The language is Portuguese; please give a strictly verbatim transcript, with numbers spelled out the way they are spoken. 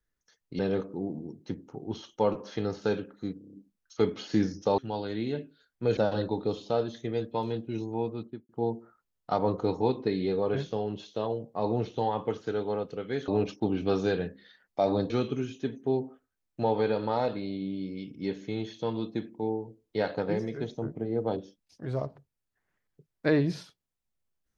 E era o, tipo, o suporte financeiro que foi preciso, tal como a Leiria, mas estarem com aqueles estádios que eventualmente os levou do tipo à bancarrota e agora Sim. estão onde estão. Alguns estão a aparecer agora outra vez, alguns clubes vazerem pagam entre outros, tipo, como o Beira-Mar e, e afins estão do tipo, e a Académica Isso, estão isso. por aí abaixo. Exato. É isso.